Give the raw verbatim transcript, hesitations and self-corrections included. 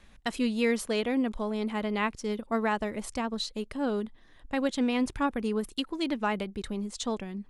A few years later, Napoleon had enacted, or rather established, a code by which a man's property was equally divided between his children.